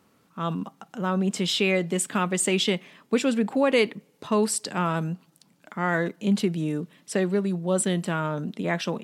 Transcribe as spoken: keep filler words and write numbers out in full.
um, allow me to share this conversation, which was recorded post um, our interview. So it really wasn't um, the actual